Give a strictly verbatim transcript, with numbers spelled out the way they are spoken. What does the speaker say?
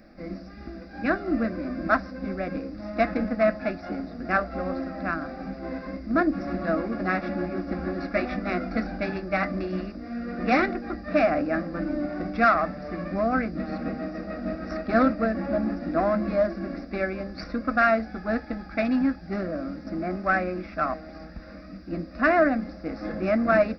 Young women must be ready to step into their places without loss of time. Months ago, the National Youth Administration, anticipating that need, began to prepare young women for jobs in war industries. Skilled workmen with long years of experience supervised the work and training of girls in N Y A shops. The entire emphasis of the N Y A